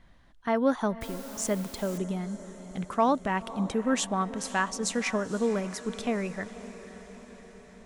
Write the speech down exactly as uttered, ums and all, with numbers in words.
"I will help you," said the toad again, and crawled back into her swamp as fast as her short little legs would carry her.